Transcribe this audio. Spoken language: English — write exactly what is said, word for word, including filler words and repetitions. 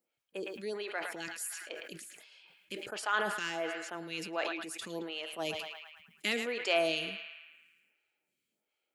it really reflects, it, it personifies in some ways what you just told me. It's like every day